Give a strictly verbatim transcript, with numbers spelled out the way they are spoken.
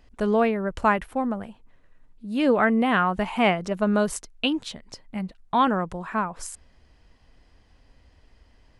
the lawyer replied formally. "You are now the head of a most ancient and honorable house."